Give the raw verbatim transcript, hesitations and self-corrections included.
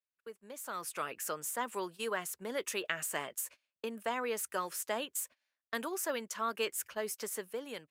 with missile strikes on several U S military assets in various Gulf states and also in targets close to civilian